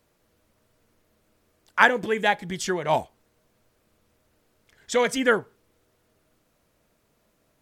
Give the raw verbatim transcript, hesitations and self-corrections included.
I don't believe that could be true at all. So it's either